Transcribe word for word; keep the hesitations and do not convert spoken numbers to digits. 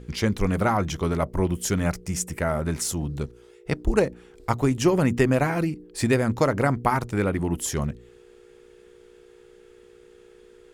il centro nevralgico della produzione artistica del Sud. Eppure a quei giovani temerari si deve ancora gran parte della rivoluzione.